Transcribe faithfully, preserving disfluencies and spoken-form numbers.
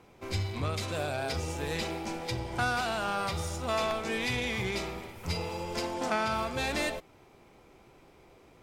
Must I say I'm sorry? How many